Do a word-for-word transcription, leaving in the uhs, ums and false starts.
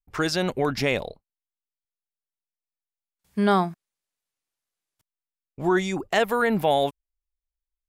Prison or jail? No. Were you ever involved